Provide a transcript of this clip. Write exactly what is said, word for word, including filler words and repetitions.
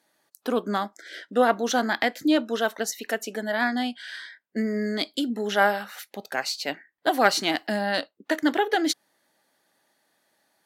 Trudno. Była burza na Etnie, burza w klasyfikacji generalnej yy, i burza w podcaście. No właśnie, yy, tak naprawdę myślę,